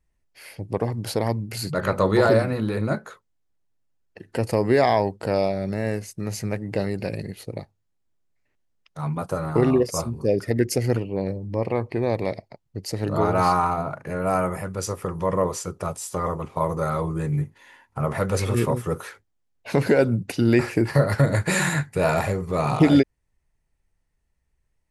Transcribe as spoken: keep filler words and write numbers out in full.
فبروح بصراحة بس- ده كطبيعة باخد يعني اللي هناك. كطبيعة وكناس، الناس هناك جميلة يعني بصراحة. عامة قول لي أنا بس، انت فاهمك. بتحب تسافر بره كده ولا بتسافر جوه انا بس؟ يعني لا، انا بحب اسافر بره، بس انت هتستغرب الحوار ده قوي مني. انا بحب اسافر في افريقيا. بجد ليه كده؟ بحب. ايه اللي